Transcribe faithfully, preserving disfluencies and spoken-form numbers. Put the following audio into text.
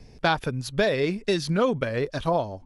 Baffin's Bay is no bay at all.